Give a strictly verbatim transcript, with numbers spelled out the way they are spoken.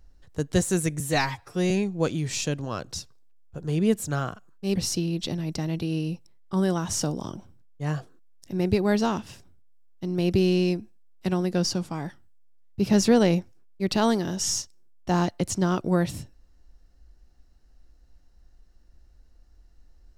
that this is exactly what you should want, but maybe it's not. Maybe prestige and identity only lasts so long. Yeah. And maybe it wears off, and maybe it only goes so far, because really you're telling us that it's not worth